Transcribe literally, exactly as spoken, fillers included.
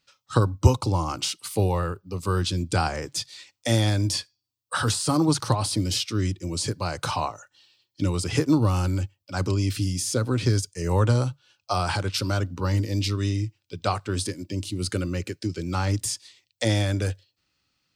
her book launch for the Virgin Diet. And her son was crossing the street and was hit by a car. And it was a hit and run. And I believe he severed his aorta, uh, had a traumatic brain injury. The doctors didn't think he was going to make it through the night. And